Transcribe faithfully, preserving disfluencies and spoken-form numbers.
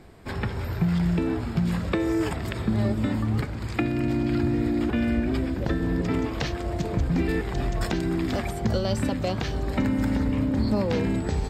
Elizabeth Hall.